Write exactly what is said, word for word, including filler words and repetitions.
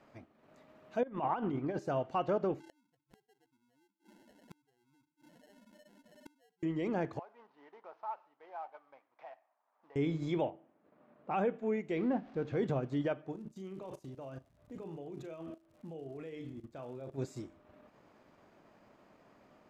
喺晚年嘅時候拍咗一套電影，係改編自呢個莎士比亞嘅名劇《李爾王》，但係佢背景咧就取材自日本戰國時代呢個武將毛利元就嘅故事。